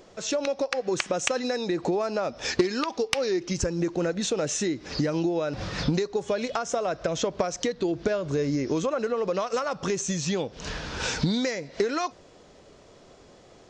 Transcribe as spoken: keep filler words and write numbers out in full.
Moko obo basali na ndeko wana eloko oyo ekita ndeko na biso na se yango wana ndeko fali asala attention parce que to perdre ye ozona ndelo la la précision mais eloko